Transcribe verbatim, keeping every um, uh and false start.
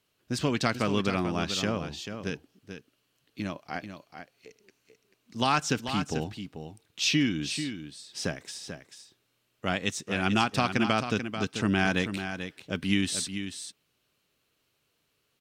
This is what we talked about a little bit on the last show. show that that you know, I, you know, I, lots of lots people, of people choose choose sex, sex, right? It's right. and I'm not it's, talking, I'm about, not talking the, about the, the traumatic, the traumatic abuse, abuse